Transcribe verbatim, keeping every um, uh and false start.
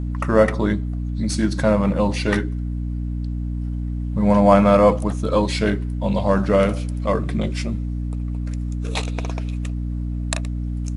correctly. You can see it's kind of an L shape. We want to line that up with the L shape on the hard drive, our connection.